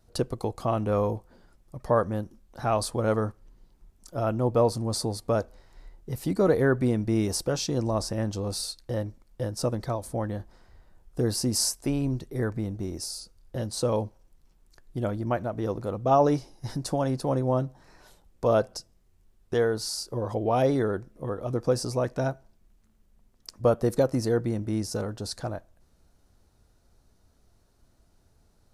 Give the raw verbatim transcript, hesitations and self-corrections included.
typical condo, apartment, house, whatever. Uh, no bells and whistles. But if you go to Airbnb, especially in Los Angeles and, and Southern California, there's these themed Airbnbs. And so, you know, you might not be able to go to Bali in twenty twenty-one, but there's, or Hawaii or, or other places like that. But they've got these Airbnbs that are just kind of